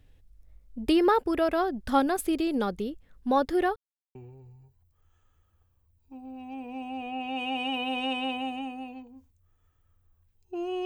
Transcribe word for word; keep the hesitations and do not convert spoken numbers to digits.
ଦୀମାପୁରର ଧନସିରି ନଦୀ ମଧୁର